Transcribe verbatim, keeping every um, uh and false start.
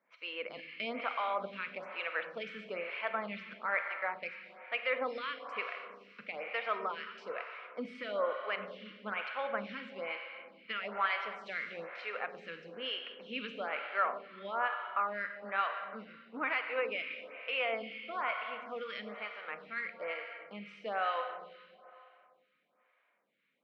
feed and into all the podcast universe, places getting the headliners, the art, and the graphics. Like, there's a lot to it. Okay, there's a lot to it. And so when he, when I told my husband that I wanted to start doing two episodes a week, he was like, girl, what are, no, we're not doing it. And, but he totally understands what my heart is. And so